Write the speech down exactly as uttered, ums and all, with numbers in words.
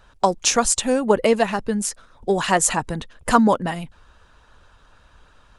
I'll trust her whatever happens or has happened, come what may.